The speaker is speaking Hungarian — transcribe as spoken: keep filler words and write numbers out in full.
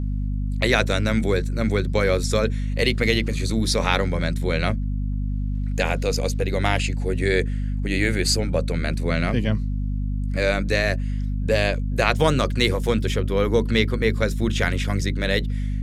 Egyáltalán nem volt, nem volt baj azzal. Erik meg egyébként is az U huszonháromba ment volna. Tehát az, az pedig a másik, hogy, hogy a jövő szombaton ment volna. Igen. De, de, de hát vannak néha fontosabb dolgok, még, még ha ez furcsán is hangzik, mert egy